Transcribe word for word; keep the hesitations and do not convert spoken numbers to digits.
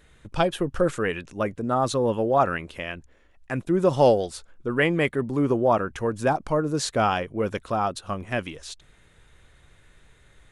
The pipes were perforated like the nozzle of a watering can, and through the holes, the rainmaker blew the water towards that part of the sky where the clouds hung heaviest.